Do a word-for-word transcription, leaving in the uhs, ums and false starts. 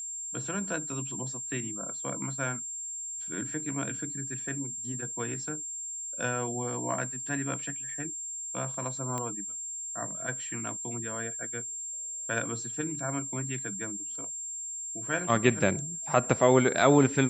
بس لو انت انت بسطتني بقى، سواء مثلا ف- الفكرة فكرة الفيلم الجديدة كويسة، آه و- وقدمتها لي بقى بشكل حلو، فخلاص أنا راضي بقى. عم- أكشن أو كوميدي أو أي حاجة. فلا، بس الفيلم اتعمل كوميديا كانت جامدة بصراحة، وفعلا اه شكله حلو. جدا، حتى في اول اول فيلم